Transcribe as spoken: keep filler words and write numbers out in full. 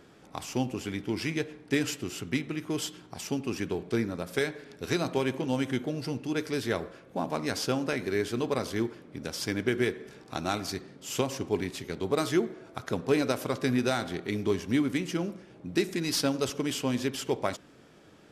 Assuntos de liturgia, textos bíblicos, assuntos de doutrina da fé, relatório econômico e conjuntura eclesial, com avaliação da Igreja no Brasil e da C N B B, análise sociopolítica do Brasil, a campanha da fraternidade em dois mil e vinte e um, definição das comissões episcopais.